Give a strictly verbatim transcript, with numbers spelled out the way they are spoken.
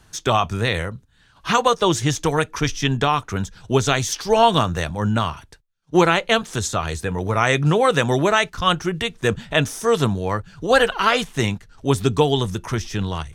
stop there. How about those historic Christian doctrines? Was I strong on them or not? Would I emphasize them, or would I ignore them, or would I contradict them? And furthermore, what did I think was the goal of the Christian life?